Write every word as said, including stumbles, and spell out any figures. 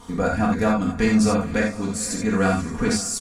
about how the government bends over backwards to get around requests